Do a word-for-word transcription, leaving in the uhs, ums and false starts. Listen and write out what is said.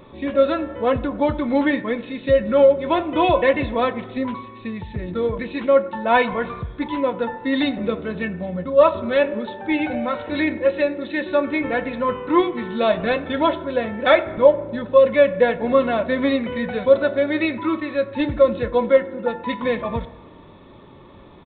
She doesn't want to go to movies when she said no, even though that is what it seems she is saying. So this is not lie, but speaking of the feeling in the present moment. To us men who speak in masculine essence, to say something that is not true is lie. Then he must be lying, right? No, you forget that women are feminine creatures. For the feminine, truth is a thin concept compared to the thickness of her